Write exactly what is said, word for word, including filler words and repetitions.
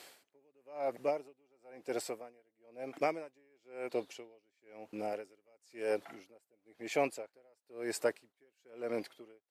powodowała bardzo duże zainteresowanie regionem. Mamy nadzieję, że to przełoży się na rezerwacje już w następnych miesiącach. Teraz to jest taki pierwszy element, który